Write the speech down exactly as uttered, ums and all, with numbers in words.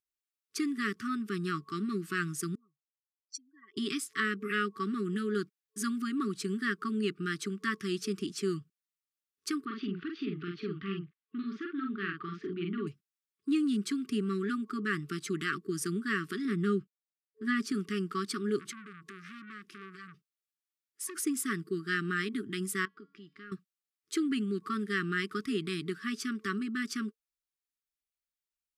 Chân gà thon và nhỏ có màu vàng giống. Trứng gà i ét a Brown có màu nâu lợt, giống với màu trứng gà công nghiệp mà chúng ta thấy trên thị trường. Trong quá trình phát triển và trưởng thành, màu sắc lông gà có sự biến đổi. Nhưng nhìn chung thì màu lông cơ bản và chủ đạo của giống gà vẫn là nâu. Gà trưởng thành có trọng lượng trung bình từ hai mươi ba ki lô gam. Sức sinh sản của gà mái được đánh giá cực kỳ cao. Trung bình một con gà mái có thể đẻ được hai trăm tám mươi đến ba trăm